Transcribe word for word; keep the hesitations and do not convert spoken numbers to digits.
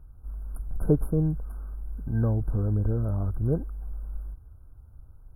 takes in no perimeter argument.